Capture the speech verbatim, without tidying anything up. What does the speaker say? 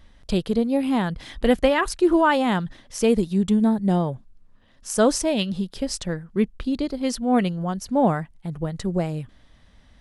Take it in your hand, but if they ask you who I am, say that you do not know." So saying, he kissed her, repeated his warning once more, and went away.